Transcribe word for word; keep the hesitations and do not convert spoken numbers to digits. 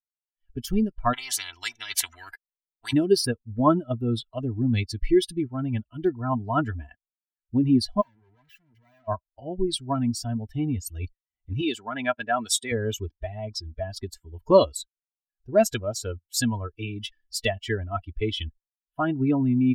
Between the parties and late nights of work, we notice that one of those other roommates appears to be running an underground laundromat. When he is home, the washer and dryer are always running simultaneously, and he is running up and down the stairs with bags and baskets full of clothes. The rest of us, of similar age, stature, and occupation, find we only need